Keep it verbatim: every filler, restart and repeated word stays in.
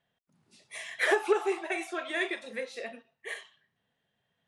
Fluffy Makes One Yoga Division.